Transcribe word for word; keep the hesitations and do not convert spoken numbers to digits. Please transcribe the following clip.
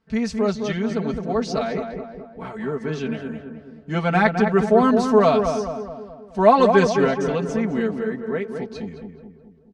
Peace for us Jews and with foresight. Wow, you're a visionary. You have enacted reforms for us. For all of this, Your Excellency, we are very grateful to you.